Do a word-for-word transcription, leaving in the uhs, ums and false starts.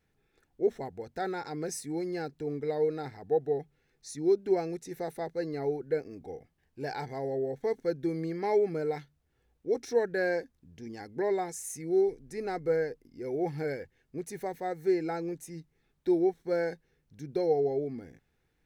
Woƒo abɔta na ame siwo nya toŋglawo na habɔbɔ, siwo doa ŋutifafa ƒe nyawo ɖe ŋgɔ. Le aʋawɔwɔ ƒe ƒedomi mawo me la, wotrɔ ɖe dunyagblɔla siwo dina be yewohe ŋutifafa vɛ la ŋuti to woƒe dudɔwɔwɔwo me.